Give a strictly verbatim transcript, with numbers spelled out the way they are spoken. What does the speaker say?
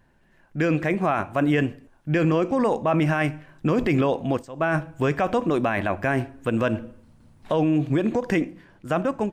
Đường Khánh Hòa - Văn Yên, đường nối quốc lộ ba mươi hai, nối tỉnh lộ một sáu ba với cao tốc Nội Bài - Lào Cai, vân vân. Ông Nguyễn Quốc Thịnh, Giám đốc công